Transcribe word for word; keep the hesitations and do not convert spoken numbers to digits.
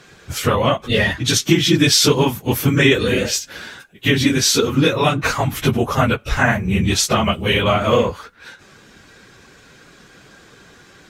throw up. Yeah. It just gives you this sort of, or for me at least, yeah. it gives you this sort of little uncomfortable kind of pang in your stomach where you're like, oh.